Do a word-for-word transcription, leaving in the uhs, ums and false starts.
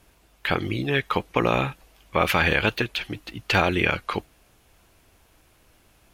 Carmine Coppola war verheiratet mit Italia Cop.